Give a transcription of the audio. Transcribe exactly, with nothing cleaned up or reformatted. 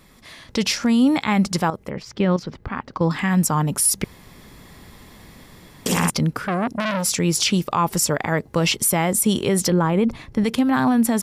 to train and develop their skills with practical hands-on experience. Captain Crew Ministries Chief Officer Eric Bush says he is delighted that the Cayman Islands has